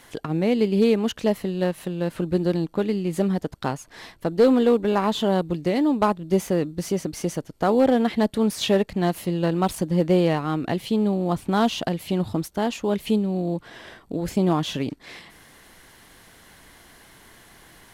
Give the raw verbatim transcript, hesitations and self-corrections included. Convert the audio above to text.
في الاعمال اللي هي مشكله في في في البلدان الكل اللي لازمها تتقاس. فبداو من الاول بالعشرة بلدان ومن بعد بدا بسياسه بسياسه تتطور. نحن تونس شاركنا في المرصد هذايا عام ألفين واثناش ألفين وخمسطاش وألفين واثنين وعشرين.